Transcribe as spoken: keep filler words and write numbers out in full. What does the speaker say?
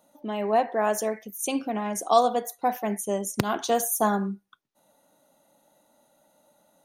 My web browser could synchronize all of its preferences, not just some.